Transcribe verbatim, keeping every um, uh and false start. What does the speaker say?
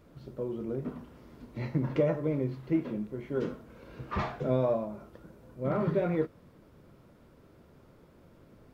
supposedly. And Kathleen is teaching for sure. Uh, when I was down here